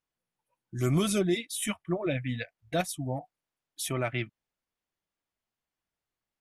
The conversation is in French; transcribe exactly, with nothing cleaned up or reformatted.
Le mausolée surplombe la ville d'Assouan sur la rive.